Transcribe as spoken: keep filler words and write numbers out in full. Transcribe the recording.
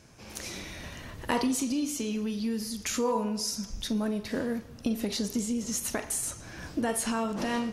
At E C D C, we use drones to monitor infectious diseases threats. That's how then